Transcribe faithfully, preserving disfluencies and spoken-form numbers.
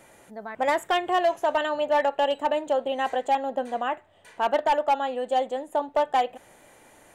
બનાસકાંઠા લોકસભાના ઉમેદવાર ડોક્ટર રેખાબેન ચૌધરીના પ્રચારનો ધમધમાટ. ભાભર તાલુકામાં યોજાયેલ જનસંપર્ક કાર્યક્રમ